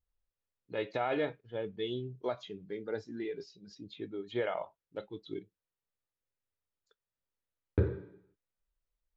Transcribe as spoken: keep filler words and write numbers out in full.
Da Itália já é bem latino, bem brasileiro, assim, no sentido geral da cultura.